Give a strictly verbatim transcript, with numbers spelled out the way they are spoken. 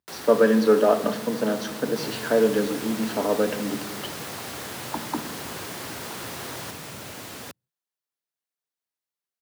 Es war bei den Soldaten aufgrund seiner Zuverlässigkeit und der soliden Verarbeitung beliebt.